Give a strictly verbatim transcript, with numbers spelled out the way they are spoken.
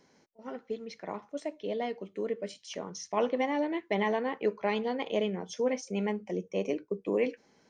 Kohal on filmis ka rahvuse, keele ja kultuuri positsioon, sest valgevenelane, venelane ja ukrainlane erinevad suuresti nii mentaliteedilt, kultuurilt...